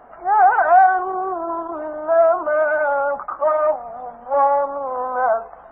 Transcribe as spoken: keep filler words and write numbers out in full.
كأنما خر من